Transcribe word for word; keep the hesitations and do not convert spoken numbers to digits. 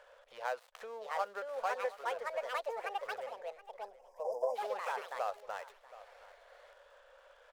He has two hundred fighters with him. Who attacked last night?